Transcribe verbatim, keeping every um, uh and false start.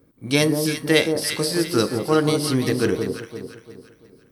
現実って少しずつ心に染みてくる